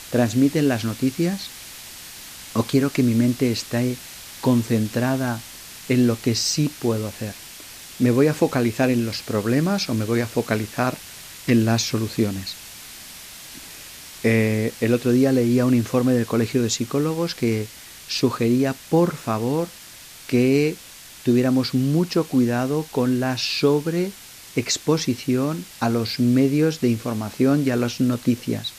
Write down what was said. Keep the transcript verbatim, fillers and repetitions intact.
transmiten las noticias? ¿O quiero que mi mente esté concentrada en lo que sí puedo hacer? ¿Me voy a focalizar en los problemas o me voy a focalizar en las soluciones? Eh, el otro día leía un informe del Colegio de Psicólogos que sugería, por favor, que tuviéramos mucho cuidado con la sobreexposición a los medios de información y a las noticias.